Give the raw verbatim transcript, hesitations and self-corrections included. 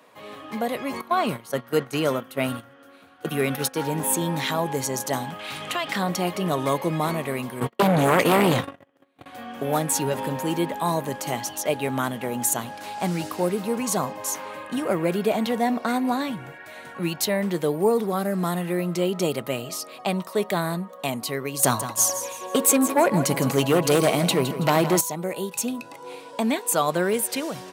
but it requires a good deal of training. If you're interested in seeing how this is done, try contacting a local monitoring group in your area. Once you have completed all the tests at your monitoring site and recorded your results, you are ready to enter them online. Return to the World Water Monitoring Day database and click on Enter Results. It's important to complete your data entry by December eighteenth, and that's all there is to it.